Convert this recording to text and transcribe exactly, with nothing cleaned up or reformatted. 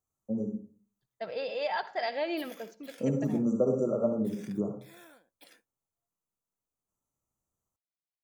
طب ايه ايه اكتر اغاني لأم كلثوم انت بتحبها؟ بالنسبه لك ايه الاغاني اللي بتحبيها؟